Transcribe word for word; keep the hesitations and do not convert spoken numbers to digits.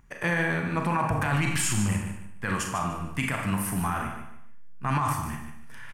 ε, να τον αποκαλύψουμε, τέλος πάντων, τι καπνοφουμάρει, να μάθουμε.